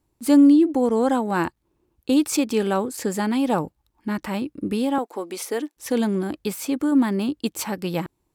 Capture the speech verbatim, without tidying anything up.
जोंनि बर' रावआ एइट सेड्युलआव सोजानाय राव, नाथाय बे रावखौ बिसोर सोलोंनो इसेबो माने इच्ছা गैया।